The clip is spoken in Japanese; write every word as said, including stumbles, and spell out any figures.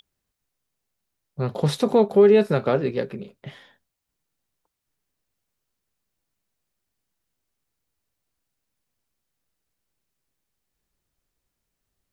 まあコストコを超えるやつなんかあるで、逆に。